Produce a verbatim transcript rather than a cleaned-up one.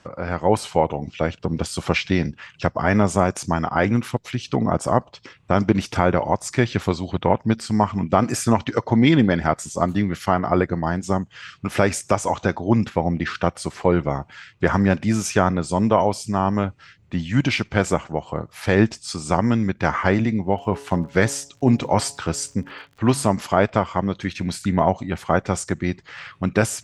Herausforderungen, vielleicht um das zu verstehen. Ich habe einerseits meine eigenen Verpflichtungen als Abt, dann bin ich Teil der Ortskirche, versuche dort mitzumachen und dann ist noch die Ökumene mir ein Herzensanliegen. Wir feiern alle gemeinsam und vielleicht ist das auch der Grund, warum die Stadt so voll war. Wir haben ja dieses Jahr eine Sonderausnahme. Die jüdische Pessachwoche fällt zusammen mit der Heiligen Woche von West- und Ostchristen. Plus am Freitag haben natürlich die Muslime auch ihr Freitagsgebet. Und das